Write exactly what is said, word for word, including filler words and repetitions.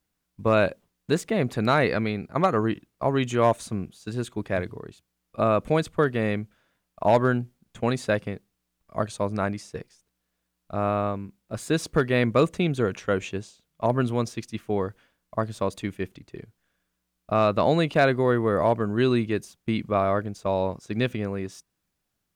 But this game tonight, I mean, I'm about to read. I'll read you off some statistical categories. Uh, points per game: Auburn twenty-second, Arkansas is ninety-sixth. Um, assists per game: both teams are atrocious. Auburn's one sixty-four, Arkansas is two fifty-two. Uh, the only category where Auburn really gets beat by Arkansas significantly is